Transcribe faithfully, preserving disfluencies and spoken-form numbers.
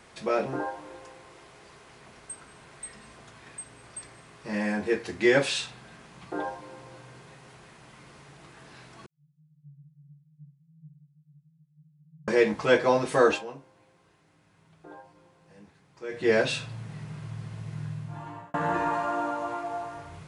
button and hit the GIFs. Go ahead and click on the first one and click yes.